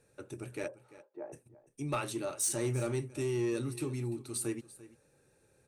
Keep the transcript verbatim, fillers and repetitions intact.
perché immagina, sei veramente all'ultimo minuto, stai